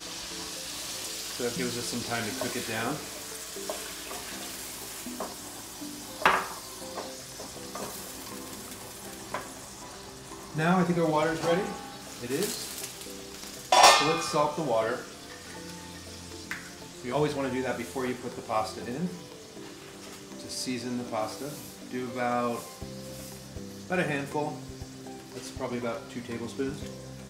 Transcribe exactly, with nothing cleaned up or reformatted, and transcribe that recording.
So that gives us some time to cook it down. Now I think our water is ready. It is. So let's salt the water. You always want to do that before you put the pasta in, to season the pasta. Do about, about a handful. That's probably about two tablespoons.